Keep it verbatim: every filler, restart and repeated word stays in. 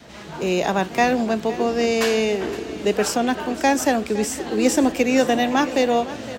Eh, abarcar un buen poco de, de personas con cáncer, aunque hubiésemos querido tener más, pero